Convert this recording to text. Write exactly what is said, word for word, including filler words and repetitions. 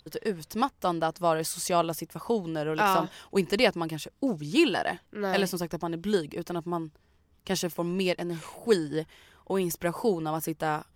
lite utmattande att vara i sociala situationer och, liksom, ja. och inte det att man kanske ogillar det. Nej. Eller som sagt att man är blyg, utan att man kanske får mer energi och inspiration av att sitta